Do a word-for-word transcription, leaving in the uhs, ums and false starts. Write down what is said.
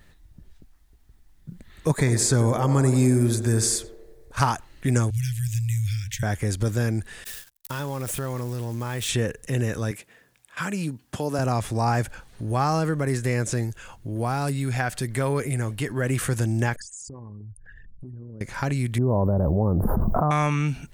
okay, so I'm going to use this hot, you know, whatever the new hot track is, but then I want to throw in a little my shit in it. Like, how do you pull that off live while everybody's dancing, while you have to go, you know, get ready for the next song? You know, like, how do you do all that at once? Um,